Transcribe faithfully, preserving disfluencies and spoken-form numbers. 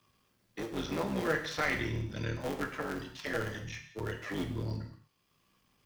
It was no more exciting than an overturned carriage or a tree wound.